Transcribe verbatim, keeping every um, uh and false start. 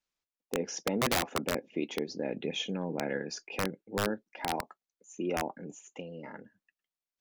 The expanded alphabet features the additional letters Kintworth, Calc, Ceal and Stan.